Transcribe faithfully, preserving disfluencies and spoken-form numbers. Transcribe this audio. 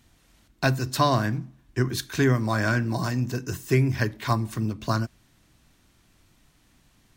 At the time, it was clear in my own mind that the thing had come from the planet.